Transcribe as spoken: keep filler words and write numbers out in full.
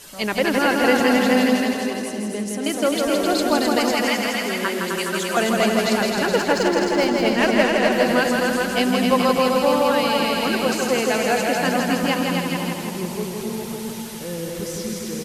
En apenas tres meses de doscientos cuarenta y seis habitantes, centenar de habitantes más en muy poco tiempo. Eh, bueno, pues eh, la verdad es que esta noticia